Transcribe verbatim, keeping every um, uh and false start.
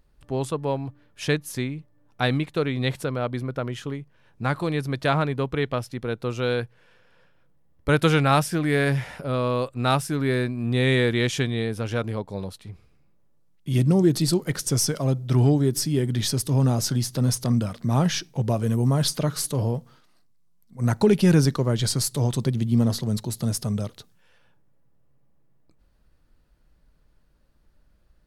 spôsobom všetci, aj my, ktorí nechceme, aby sme tam išli, nakoniec sme ťahaní do priepasti, pretože, pretože násilie, uh, násilie nie je riešenie za žiadnych okolností. Jednou věcí jsou excesy, ale druhou věcí je, když se z toho násilí stane standard. Máš obavy nebo máš strach z toho, nakolik je rizikové, že se z toho, co teď vidíme na Slovensku, stane standard?